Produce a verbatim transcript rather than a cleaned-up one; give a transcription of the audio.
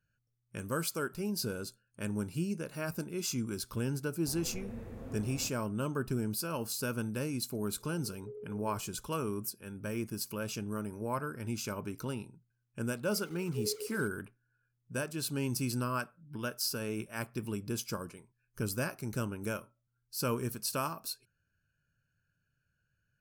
And verse thirteen says, "And when he that hath an issue is cleansed of his issue, then he shall number to himself seven days for his cleansing, and wash his clothes, and bathe his flesh in running water, and he shall be clean." And that doesn't mean he's cured. That just means he's not, let's say, actively discharging, because that can come and go. So if it stops,